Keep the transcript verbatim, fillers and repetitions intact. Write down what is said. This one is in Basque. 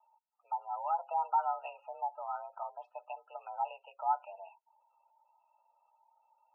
baina uhartean badaude izendatu gabeko beste tenplu megalitikoak ere.